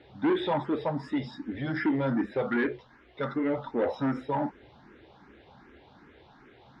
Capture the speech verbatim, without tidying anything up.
deux cent soixante-six Vieux Chemin des Sablettes, quatre-vingt-trois, cinq cents